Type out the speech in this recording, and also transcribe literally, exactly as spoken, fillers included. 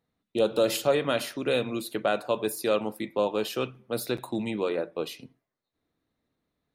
یادداشت‌های مشهور امروز که بعدها بسیار مفید واقع شد مثل کومی باید باشیم.